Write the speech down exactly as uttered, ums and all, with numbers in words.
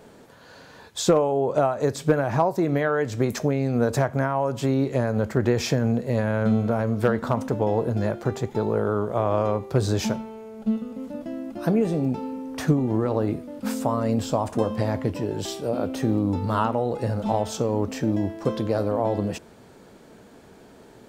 So uh, it's been a healthy marriage between the technology and the tradition, and I'm very comfortable in that particular uh, position. I'm using two really fine software packages uh, to model and also to put together all the machines.